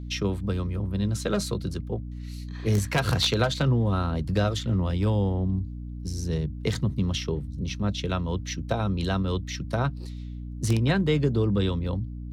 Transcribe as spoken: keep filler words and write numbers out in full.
שוב ביום יום, וננסה לעשות את זה פה. אז ככה, השאלה שלנו, האתגר שלנו היום, זה איך נותנים משוב. זה נשמעת שאלה מאוד פשוטה, מילה מאוד פשוטה. זה עניין די גדול ביום יום.